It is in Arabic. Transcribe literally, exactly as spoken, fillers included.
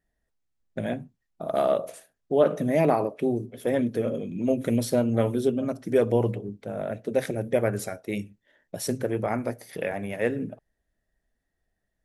تمام. آه، وقت ما يعلى على طول، فاهم انت؟ ممكن مثلا لو نزل منك تبيع برضه، انت انت داخل هتبيع بعد ساعتين، بس انت بيبقى عندك يعني علم.